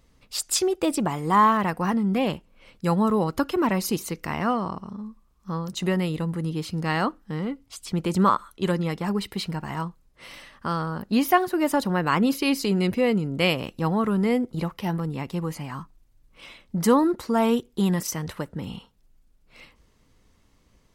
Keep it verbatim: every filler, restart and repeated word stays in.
시침이 떼지 말라라고 하는데 영어로 어떻게 말할 수 있을까요? 어, 주변에 이런 분이 계신가요? 에? 시침이 떼지 마! 이런 이야기 하고 싶으신가 봐요. 어, 일상 속에서 정말 많이 쓰일 수 있는 표현인데 영어로는 이렇게 한번 이야기해 보세요. Don't play innocent with me.